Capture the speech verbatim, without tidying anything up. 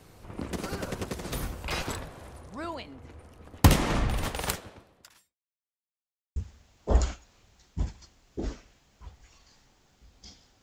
Ruined.